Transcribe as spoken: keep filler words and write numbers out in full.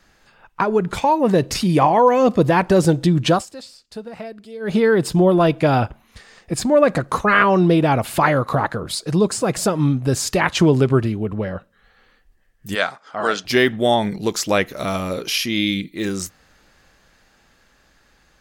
I would call it a tiara, but that doesn't do justice to the headgear here. It's more like a, it's more like a crown made out of firecrackers. It looks like something the Statue of Liberty would wear. Yeah. All Whereas right. Jade Wong looks like uh, she is